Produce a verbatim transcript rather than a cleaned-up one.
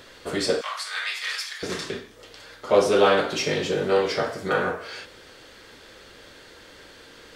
If we set box in any case because it, it causes the lineup to change in an unattractive manner.